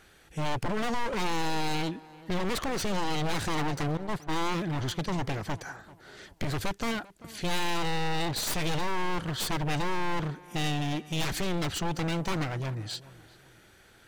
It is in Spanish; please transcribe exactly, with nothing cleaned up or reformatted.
Eh, por un lado, eh, lo más conocido del viaje de vuelta al mundo fue los escritos de Pigafetta. Pigafetta, fiel seguidor, servidor y, y afín absolutamente a Magallanes.